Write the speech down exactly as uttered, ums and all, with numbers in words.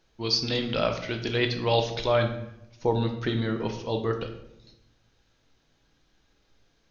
was named after the late Ralph Klein, former Premier of Alberta.